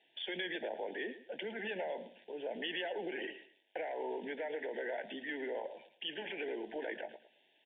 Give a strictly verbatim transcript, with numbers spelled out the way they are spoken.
ဆွေးနွေးဖြစ်တာပေါ့လေအထူးသဖြင့်တော့ဟိုဆိုမီဒီယာဥပဒေအဲ့ဒါကိုမြို့သားလွှတ်တော်ဘက်ကတည်ပြုပြီးတော့ပြည်သူ့လွှတ်တော်ဘက်ကိုပို့လိုက်တာပေါ့